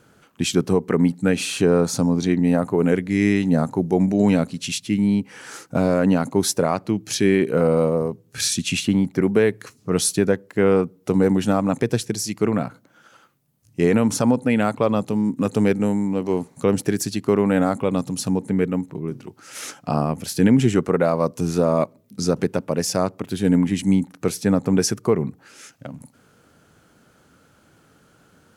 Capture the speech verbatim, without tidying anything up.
Když do toho promítneš samozřejmě nějakou energii, nějakou bombu, nějaké čištění, nějakou ztrátu při, při čištění trubek, prostě tak to je možná na čtyřicet pět korunách. Je jenom samotný náklad na tom, na tom jednom, nebo kolem čtyřicet korun je náklad na tom samotném jednom půl litru. A prostě nemůžeš ho prodávat za, za padesát pět, protože nemůžeš mít prostě na tom deset korun. Jo.